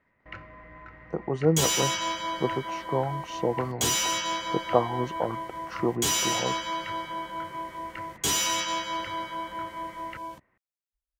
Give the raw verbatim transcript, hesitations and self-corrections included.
It was in Italy, with its strong southern roots, that Darrow's art truly explored.